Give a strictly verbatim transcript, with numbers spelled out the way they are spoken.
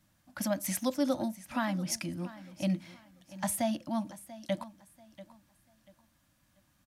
because I went to this lovely little primary school in, I say, well,